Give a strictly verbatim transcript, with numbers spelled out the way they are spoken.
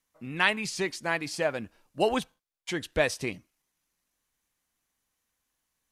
ninety-six ninety-seven. What was Patrick's best team?